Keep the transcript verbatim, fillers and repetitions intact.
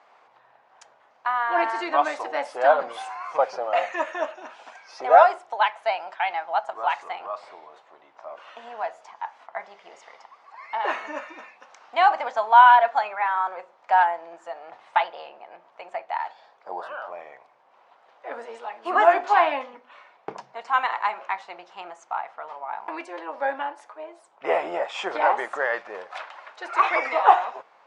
Um, Wanted to do the muscles. most of their stunts. Yeah, flexing my... See they were that? always flexing, kind of. Lots of Russell, flexing. Russell was pretty tough. He was tough. Our D P was very tough. Um, no, but there was a lot of playing around with guns and fighting and things like that. It wasn't wow. playing. It was, he's like, he no wasn't playing. No, Tom, I, I actually became a spy for a little while. Can we do a little romance quiz? Yeah, yeah, sure. Yes. That'd be a great idea. Just a quick one.